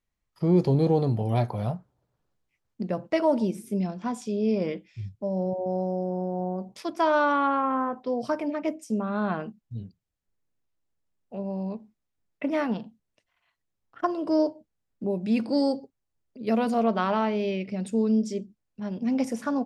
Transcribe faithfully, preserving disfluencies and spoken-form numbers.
그 돈으로는 뭘 할 거야? 근데 몇백억이 있으면 사실 음, 어, 투자도 하긴 하겠지만 음. 어, 그냥 한국, 뭐 미국 여러저러 나라에 그냥 좋은 집 한 한 개씩 사놓고